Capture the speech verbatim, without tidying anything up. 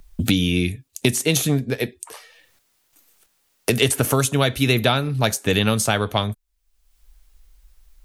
be, it's interesting. It, it, it's the first new I P they've done. Like they didn't own Cyberpunk.